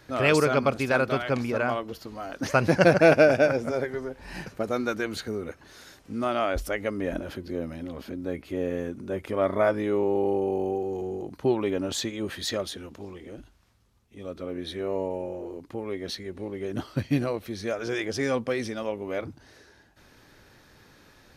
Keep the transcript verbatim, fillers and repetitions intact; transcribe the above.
no, creure estan, que a partir d'ara tot canviarà. Estan mal acostumats. Estan... Fa tant de temps que dura. No, no, està canviant, efectivament. El fet de que, de que la ràdio pública no sigui oficial, sinó pública, i la televisió pública sigui pública i no, i no oficial, és a dir, que sigui del país i no del govern,